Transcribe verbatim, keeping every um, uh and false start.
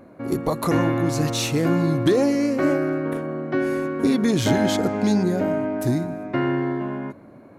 И по кругу зачем бег, и бежишь от меня ты.